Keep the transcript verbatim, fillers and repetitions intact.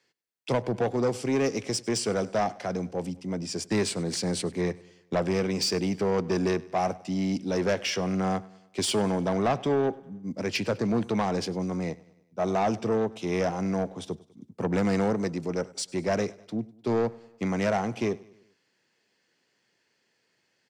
troppo poco da offrire e che spesso in realtà cade un po' vittima di se stesso, nel senso che l'aver inserito delle parti live action che sono da un lato recitate molto male secondo me, dall'altro che hanno questo problema enorme di voler spiegare tutto in maniera anche